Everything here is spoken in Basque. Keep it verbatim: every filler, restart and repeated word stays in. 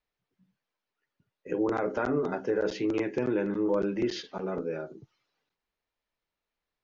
Egun hartan atera zineten lehenengo aldiz alardean.